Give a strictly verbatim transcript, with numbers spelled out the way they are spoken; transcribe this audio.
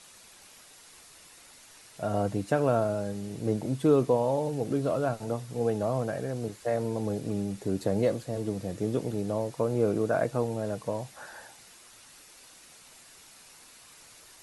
Ờ, thì chắc là mình cũng chưa có mục đích rõ ràng đâu. Như mình nói hồi nãy đấy, mình xem mình mình thử trải nghiệm xem dùng thẻ tín dụng thì nó có nhiều ưu đãi không, hay là có